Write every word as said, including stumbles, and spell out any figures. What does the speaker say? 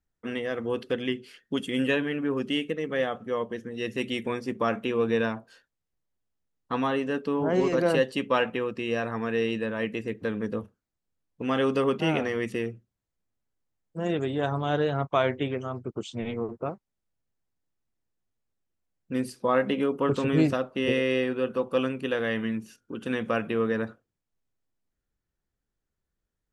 हमने यार बहुत कर ली। कुछ एंजॉयमेंट भी होती है कि नहीं भाई आपके ऑफिस में, जैसे कि कौन सी पार्टी वगैरह? हमारे इधर तो भाई बहुत अच्छी अगर अच्छी पार्टी होती है यार, हमारे इधर आईटी सेक्टर में तो। तुम्हारे उधर होती है कि नहीं हाँ, वैसे? नहीं भैया हमारे यहाँ पार्टी के नाम पे कुछ नहीं होता। मीन्स पार्टी के ऊपर तो कुछ भी मीन्स आपके उधर तो कलंक ही लगाए, मीन्स कुछ नहीं पार्टी वगैरह।